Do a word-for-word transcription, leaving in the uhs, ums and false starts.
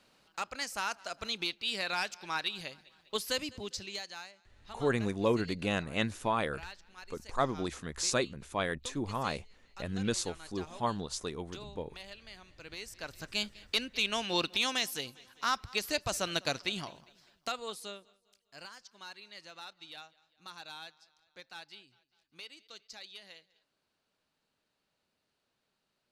अपने साथ अपनी बेटी है, राजकुमारी है, उससे भी पूछ लिया जाए। Accordingly loaded again and fired, but probably from excitement fired too high, and the missile flew harmlessly over the boat. महल में हम प्रवेश कर सकें, इन तीनों मूर्तियों में से आप किसे पसंद करती हो? तब उस राजकुमारी ने जवाब दिया, महाराज, पिताजी, मेरी तो इच्छा यह है